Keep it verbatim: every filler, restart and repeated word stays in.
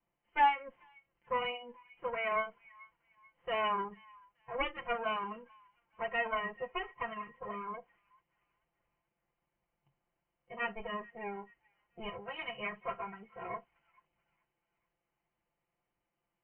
friends going to Wales, so I wasn't alone like I was the first time I went to Wales and had to go through the Atlanta airport by myself.